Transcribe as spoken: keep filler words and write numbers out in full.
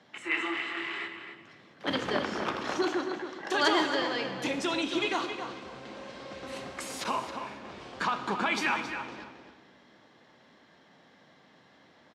What is this? What is it like? 天井にひびが。くそ。カッコ回避だ。